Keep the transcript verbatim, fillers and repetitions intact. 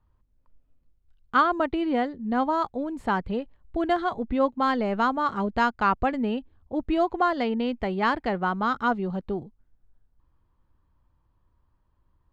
આ મટીરીયલ નવા ઊન સાથે પુનઃઉપયોગમાં લેવામાં આવતા કાપડને ઉપયોગમાં લઈને તૈયાર કરવામાં આવ્યું હતું.